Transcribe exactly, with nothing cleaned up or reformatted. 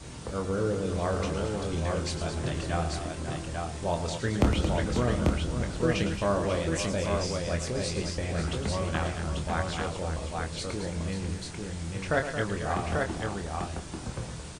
are rarely large enough to be noticed by the naked eye, while the streamers on the ground, reaching far away in space, like ghostly banners blown out from the black circle of obscuring noon, attract every eye.